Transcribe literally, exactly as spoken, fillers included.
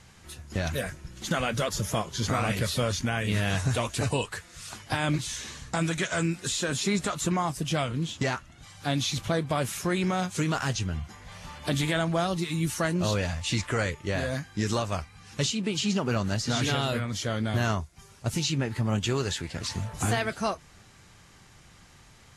Yeah. Yeah. It's not like Doctor Fox. It's right. not like her first name. Yeah. Doctor Hook. Um, and the and so she's Doctor Martha Jones. Yeah. And she's played by Freema. Freema Agyeman. And do you get on well? Are you friends? Oh yeah, she's great. Yeah. yeah. You'd love her. Has she been? She's not been on this. No, she, she hasn't been on the show. No. No. I think she may be coming on Jewel this week actually. Sarah Cox.